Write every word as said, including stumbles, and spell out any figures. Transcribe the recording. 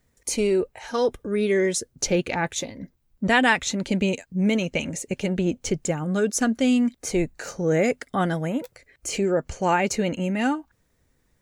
to help readers take action. That action can be many things. It can be to download something, to click on a link, to reply to an email.